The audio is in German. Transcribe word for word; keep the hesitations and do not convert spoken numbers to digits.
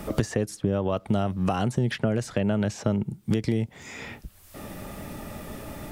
besetzt. Wir erwarten ein wahnsinnig schnelles Rennen. Es sind wirklich